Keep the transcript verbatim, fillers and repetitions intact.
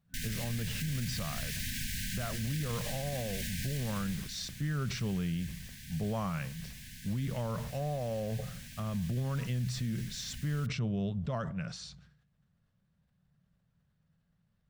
is on the human side, that we are all born spiritually blind. We are all uh, born into spiritual darkness.